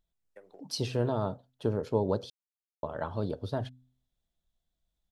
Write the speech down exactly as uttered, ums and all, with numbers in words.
见过。其实呢，就是说我体过，然后也不算是